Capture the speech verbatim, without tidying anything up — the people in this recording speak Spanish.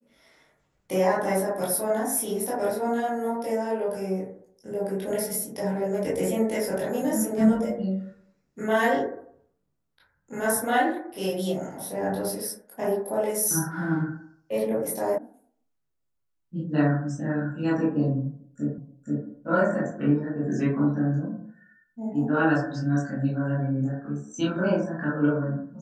te ata a esa persona. Si esta persona no te da lo que, lo que tú necesitas realmente, te sientes o terminas sintiéndote Ujú. mal, más mal que bien. O sea, entonces, ahí cuál es, es lo que está. Y claro, o sea, fíjate que que que toda esta experiencia que te estoy contando y Ujú. todas las personas que han llegado a mi vida, pues siempre he sacado lo bueno. O